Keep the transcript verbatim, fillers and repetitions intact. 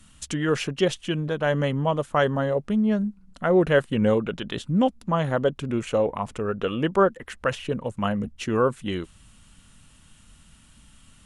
To your suggestion that I may modify my opinion, I would have you know that it is not my habit to do so after a deliberate expression of my mature view.